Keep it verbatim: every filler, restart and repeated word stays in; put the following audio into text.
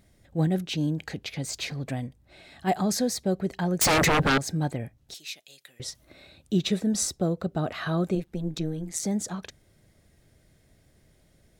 one of Jean Kuchka's children. I also spoke with Alexandra Bell's mother, Keisha Akers. Each of them spoke about how they've been doing since October.